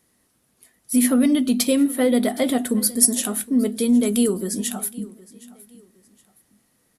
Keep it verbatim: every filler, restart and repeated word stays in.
Sie verbindet die Themenfelder der Altertumswissenschaften mit denen der Geowissenschaften.